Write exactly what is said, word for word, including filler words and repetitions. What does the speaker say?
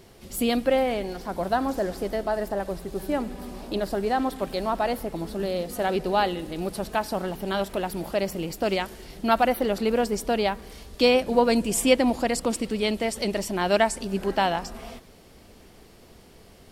Siempre nos acordamos de los siete padres de la Constitución y nos olvidamos, porque no aparece, como suele ser habitual en muchos casos relacionados con las mujeres en la historia, no aparece en los libros de historia que hubo veintisiete mujeres constituyentes entre senadoras y diputadas.